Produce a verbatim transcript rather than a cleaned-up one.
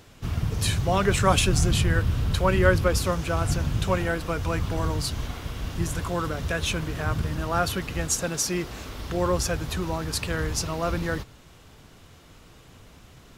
The two longest rushes this year, twenty yards by Storm Johnson, twenty yards by Blake Bortles. He's the quarterback. That shouldn't be happening. And last week against Tennessee, Bortles had the two longest carries, an eleven yard